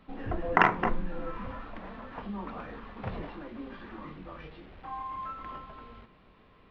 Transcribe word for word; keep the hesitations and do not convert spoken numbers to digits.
T-Mobile uświetla największych możliwości.